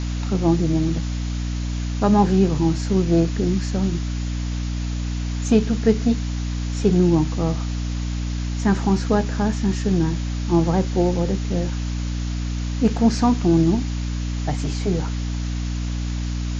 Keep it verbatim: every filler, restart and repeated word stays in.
crevant du monde. Comment vivre en sauvés que nous sommes? C'est tout petit, c'est nous encore. Saint François trace un chemin en vrai pauvre de cœur. Et consentons-nous? Pas si sûr.